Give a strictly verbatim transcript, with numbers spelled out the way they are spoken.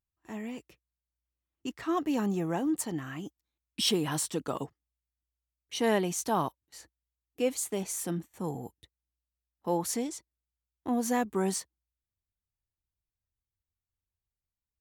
Eric, you can't be on your own tonight. She has to go. Shirley stops, gives this some thought. Horses or zebras?